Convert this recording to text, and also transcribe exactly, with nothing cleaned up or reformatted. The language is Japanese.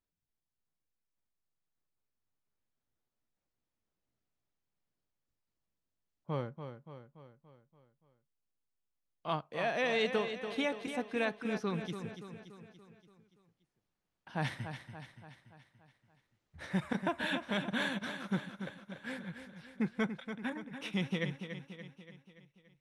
はい。はい。はい。はい。はい。はい。あ、いや、え、えっと、欅桜空想キス。はい。欅